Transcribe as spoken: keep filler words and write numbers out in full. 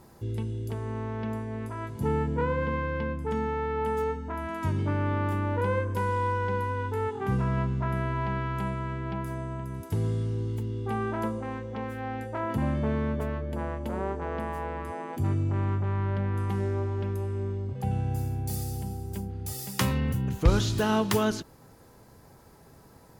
First I was